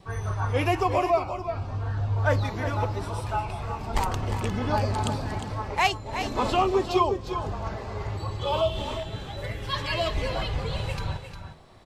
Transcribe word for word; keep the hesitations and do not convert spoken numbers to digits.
এইটাই তো করবা। এই তুই ভিডিও করতেছিস, তুই ভিডিও এই এই what's wrong with you?